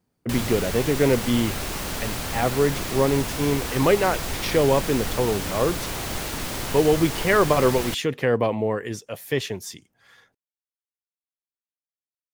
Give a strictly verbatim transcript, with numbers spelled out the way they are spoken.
be good. I think they're going to be an average running team. It might not show up in the total yards, but what we care about, or what we should care about more, is efficiency.